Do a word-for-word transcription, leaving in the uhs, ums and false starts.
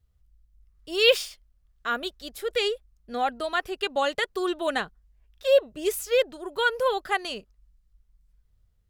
ইস! আমি কিছুতেই নর্দমা থেকে বলটা তুলবো না। কি বিশ্রী দুর্গন্ধ ওখানে।